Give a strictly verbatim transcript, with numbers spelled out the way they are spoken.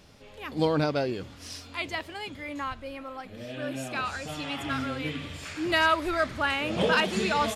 Yeah. Lauren, how about you? I definitely agree not being able to like really scout our teammates, not really know who we're playing. But I think we all